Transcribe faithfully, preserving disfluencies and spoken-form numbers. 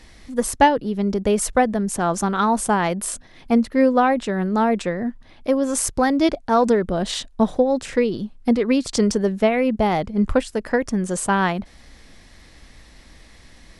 the spout even did they spread themselves on all sides, and grew larger and larger. It was a splendid elder bush, a whole tree, and it reached into the very bed and pushed the curtains aside.